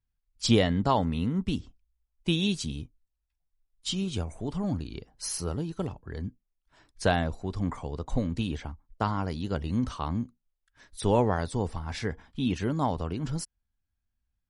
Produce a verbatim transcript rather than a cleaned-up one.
捡到冥币第一集。犄角胡同里死了一个老人，在胡同口的空地上搭了一个灵堂。昨晚做法事，一直闹到凌晨四。